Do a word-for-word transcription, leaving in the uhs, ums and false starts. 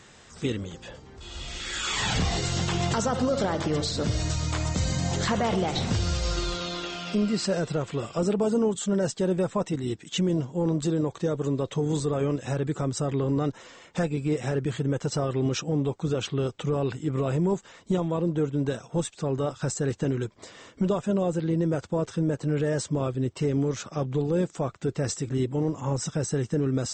verməyib. Azadlıq Radiosu. Xəbərlər. İndi isə ətraflı. Azərbaycan ordusunun əskəri vəfat edib. iki min onuncu ilin oktyabrında Tovuz rayon hərbi komissarlığından həqiqi hərbi xidmətə çağırılmış on doqquz yaşlı Tural İbrahimov yanvarın dördündə hospitalda xəstəlikdən ölüb. Müdafiə Nazirliyinin mətbuat xidmətinin rəis müavini Teymur Abdullayev faktı təsdiqləyib. Onun hansı xəstəlikdən ölməsi